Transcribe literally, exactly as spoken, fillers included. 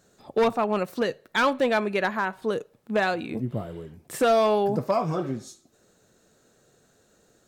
or if I want to flip. I don't think I'm gonna get a high flip value. You probably wouldn't. So the five hundreds,